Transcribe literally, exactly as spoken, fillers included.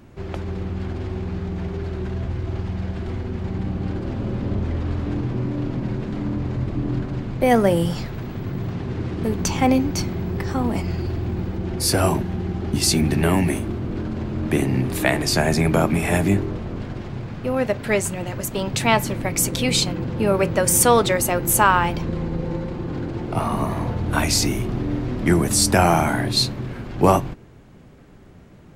Billy. Lieutenant Cohen. So, you seem to know me. Been fantasizing about me, have you? You're the prisoner that was being transferred for execution. You were with those soldiers outside. Oh, I see. You're with Stars. Well,